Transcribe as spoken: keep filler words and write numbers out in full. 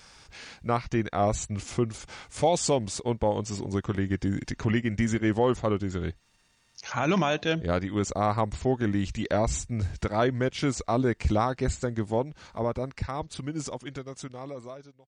nach den ersten fünf Foursomes. Und bei uns ist unsere Kollegin, die, die Kollegin Desiree Wolf. Hallo Desiree. Hallo Malte. Ja, die U S A haben vorgelegt, die ersten drei Matches alle klar gestern gewonnen, aber dann kam zumindest auf internationaler Seite noch